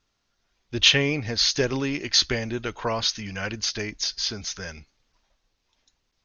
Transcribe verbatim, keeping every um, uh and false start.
The chain has steadily expanded across the United States since then.